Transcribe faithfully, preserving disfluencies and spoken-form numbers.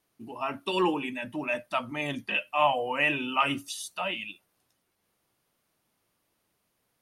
Siinkohal oluline tuletab meelde A O L Lifestyle.